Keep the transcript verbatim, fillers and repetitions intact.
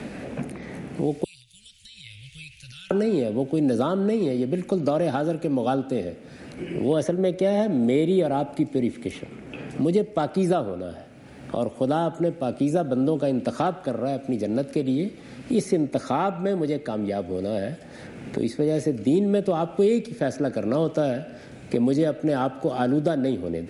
वो कोई हुकूमत नहीं है, वो कोई इक़्तिदार नहीं है, वो कोई निज़ाम नहीं है, ये बिल्कुल दौरे हाज़र के मुगालते हैं। वो असल में क्या है, मेरी और आपकी प्यूरिफिकेशन। मुझे पाकीज़ा होना है और खुदा अपने पाकीज़ा बंदों का इंतखाब कर रहा है अपनी जन्नत के लिए। इस इंतखाब में मुझे कामयाब होना है। तो इस वजह से दीन में तो आपको एक ही फ़ैसला करना होता है कि मुझे अपने आप को आलूदा नहीं होने दें।